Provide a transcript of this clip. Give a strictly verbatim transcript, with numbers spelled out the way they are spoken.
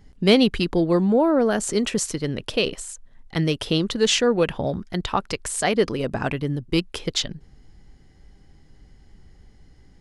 Many people were more or less interested in the case, and they came to the Sherwood home and talked excitedly about it in the big kitchen.